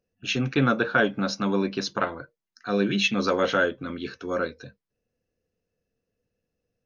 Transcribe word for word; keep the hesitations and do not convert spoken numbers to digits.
Жінки надихають нас на великі справи, але вічно заважають нам їх творити.